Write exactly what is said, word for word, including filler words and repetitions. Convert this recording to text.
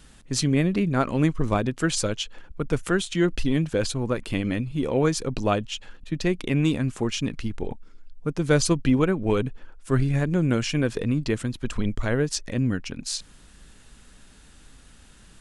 His humanity not only provided for such, but the first European vessel that came in he always obliged to take in the unfortunate people, let the vessel be what it would, for he had no notion of any difference between pirates and merchants.